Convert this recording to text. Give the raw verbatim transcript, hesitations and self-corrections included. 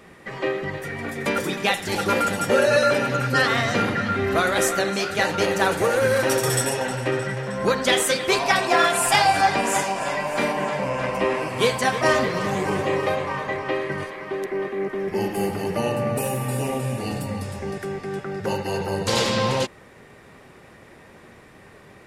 We got to go to work now for us to make a better world. Would just say pick up yourselves, get up and